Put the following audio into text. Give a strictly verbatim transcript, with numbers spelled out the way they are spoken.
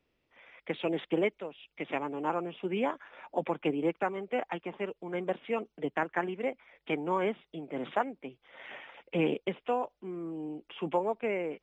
que son esqueletos que se abandonaron en su día, o porque directamente hay que hacer una inversión de tal calibre que no es interesante. Eh, esto mmm, supongo que